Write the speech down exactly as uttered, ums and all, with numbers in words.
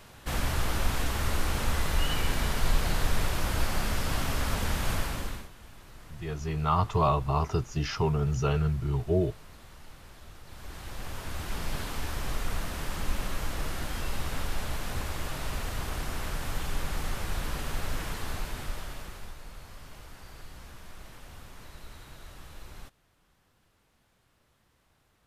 Der Senator erwartet Sie schon in seinem Büro.